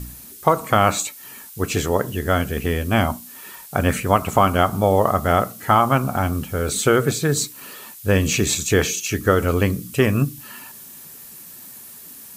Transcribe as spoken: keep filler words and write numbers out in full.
podcast, which is what you're going to hear now. And if you want to find out more about Carmen and her services, then she suggests you go to LinkedIn